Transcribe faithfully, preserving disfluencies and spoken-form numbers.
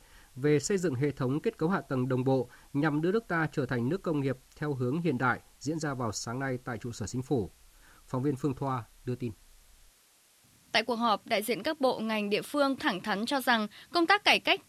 về xây dựng hệ thống kết cấu hạ tầng đồng bộ nhằm đưa nước ta trở thành nước công nghiệp theo hướng hiện đại diễn ra vào sáng nay tại trụ sở Chính phủ. Phóng viên Phương Thoa đưa tin. Tại cuộc họp, đại diện các bộ ngành địa phương thẳng thắn cho rằng công tác cải cách